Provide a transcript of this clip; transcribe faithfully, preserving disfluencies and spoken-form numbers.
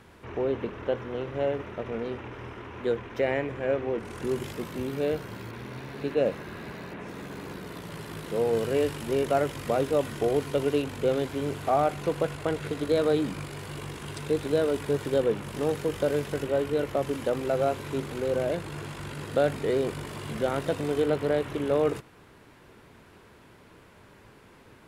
कोई दिक्कत नहीं है। अपनी जो चैन है वो जुड़ चुकी है, ठीक है। तो रेस देकर भाई साहब बहुत तगड़ी डैमेजिंग आठ सौ पचपन खिंच गया भाई, खिंच गया भाई, खिंच गया भाई। नौ सौ तिरसठ गाइस यार काफ़ी दम लगा खींच ले रहा है। बट जहाँ तक मुझे लग रहा है कि लॉर्ड